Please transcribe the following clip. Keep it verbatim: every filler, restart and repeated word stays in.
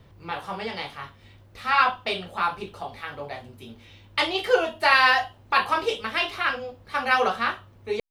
หมายความว่ายังไงคะถ้าเป็นความผิดของทางโรงแรมจริงๆอันนี้คือจะปัดความผิดมาให้ทางทางเราเหรอคะ